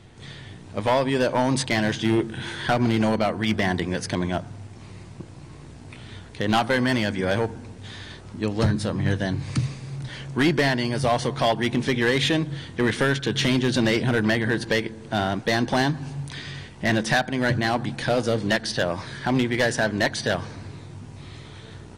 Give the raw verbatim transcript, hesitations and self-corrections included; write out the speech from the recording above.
Of all of you that own scanners, do you, how many know about rebanding that's coming up? Okay, not very many of you. I hope you'll learn something here then. Rebanding is also called reconfiguration. It refers to changes in the eight hundred megahertz uh, band plan, and it's happening right now because of Nextel. How many of you guys have Nextel?